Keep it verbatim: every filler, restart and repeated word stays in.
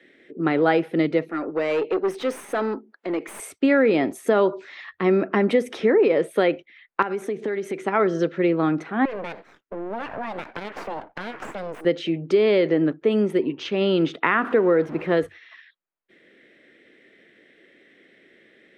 my life in a different way. It was just some an experience. So I'm I'm just curious, like, obviously thirty-six hours is a pretty long time, but what were the actual actions that you did and the things that you changed afterwards? Because